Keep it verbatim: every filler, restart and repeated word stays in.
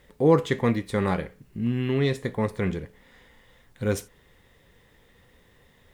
Orice condiționare nu este constrângere. Răsp-